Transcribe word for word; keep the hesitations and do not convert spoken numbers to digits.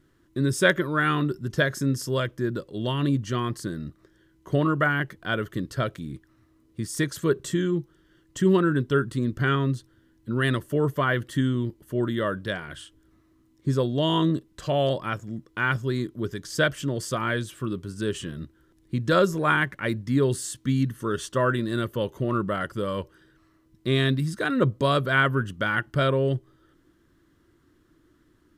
In the second round, the Texans selected Lonnie Johnson, cornerback out of Kentucky. He's six foot two, two hundred thirteen pounds, and ran a four five two forty-yard dash. He's a long, tall athlete with exceptional size for the position. He does lack ideal speed for a starting N F L cornerback, though, and he's got an above-average back pedal.